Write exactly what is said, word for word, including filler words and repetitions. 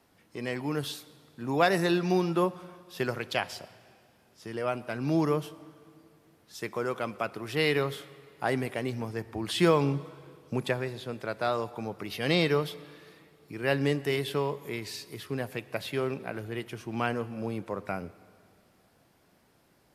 En algunos lugares del mundo se los rechaza. Se levantan muros, se colocan patrulleros, hay mecanismos de expulsión, muchas veces son tratados como prisioneros y realmente eso es, es una afectación a los derechos humanos muy importante.